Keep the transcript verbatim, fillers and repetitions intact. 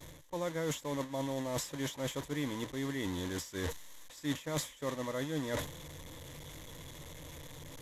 Полагаю, что он обманул нас лишь насчет времени появления лисы. Сейчас в черном районе